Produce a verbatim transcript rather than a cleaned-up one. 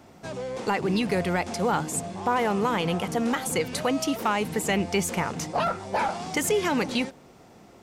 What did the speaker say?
Like when you go direct to us, buy online and get a massive twenty-five percent discount. To see how much you